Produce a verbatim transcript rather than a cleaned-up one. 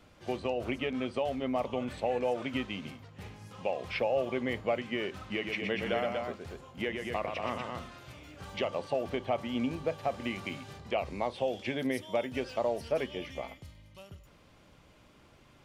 گزاری نظام مردم سالاری دینی با شعار محوری یک ملت یک پرچم، جلسات تبیینی و تبلیغی در مساجد محوری سراسر کشور.